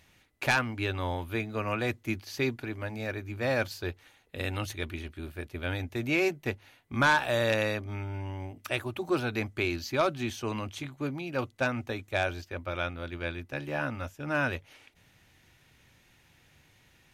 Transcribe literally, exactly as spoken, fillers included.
cambiano, vengono letti sempre in maniere diverse, eh, non si capisce più effettivamente niente, ma eh, ecco, tu cosa ne pensi? Oggi sono cinquemilaottanta i casi, stiamo parlando a livello italiano, nazionale.